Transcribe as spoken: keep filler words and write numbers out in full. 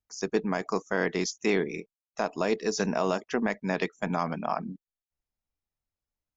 exhibit Michael Faraday's theory that light is an electromagnetic phenomenon.